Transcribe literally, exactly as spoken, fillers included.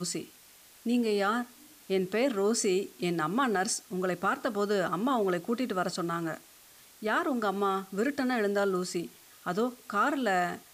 Rousey. நீங்கள் யார்? என் பெயர் ரோசி. என் அம்மா நர்ஸ். உங்களை பார்த்தபோது அம்மா உங்களை கூட்டிகிட்டு வர சொன்னாங்க. யார் உங்கள் அம்மா? விருட்டனா எழுந்தாள் லூசி. அதோ காரில்